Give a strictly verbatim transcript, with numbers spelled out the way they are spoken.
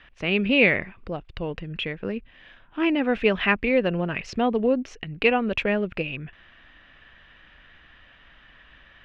"Same here," Bluff told him cheerfully. "I never feel happier than when I smell the woods and get on the trail of game."